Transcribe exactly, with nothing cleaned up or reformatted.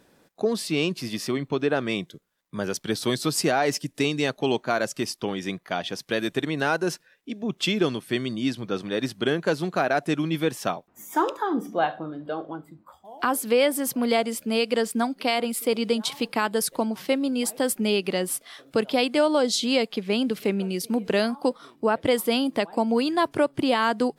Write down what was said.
Conscientes de seu empoderamento, mas as pressões sociais que tendem a colocar as questões em caixas pré-determinadas embutiram no feminismo das mulheres brancas um caráter universal. Às vezes, mulheres negras não querem ser identificadas como feministas negras, porque a ideologia que vem do feminismo branco o apresenta como inapropriado